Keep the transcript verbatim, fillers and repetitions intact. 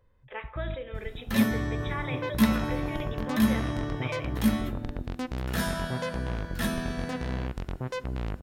Raccolto in un recipiente speciale sotto una pressione di monte a bere.